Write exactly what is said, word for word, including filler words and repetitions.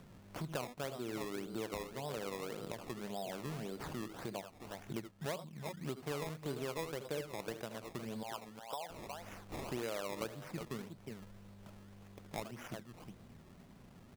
tout un tas de, de raisons, euh, l'enseignement en ligne est aussi excellent. Les, moi, le problème que j'ai peut-être avec un enseignement à distance, c'est euh, la discipline. En discipline.